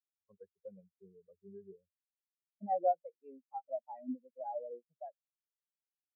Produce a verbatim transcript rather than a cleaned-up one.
context dependent to like individual. And I love that you talk about bioindividuality because that's